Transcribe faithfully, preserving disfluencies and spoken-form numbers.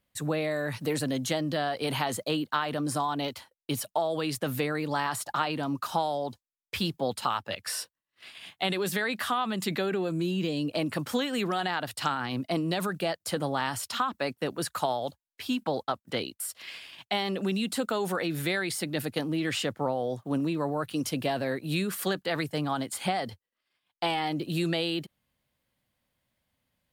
where there's an agenda, it has eight items on it. It's always the very last item called people topics. And it was very common to go to a meeting and completely run out of time and never get to the last topic that was called people updates. And when you took over a very significant leadership role, when we were working together, you flipped everything on its head and you made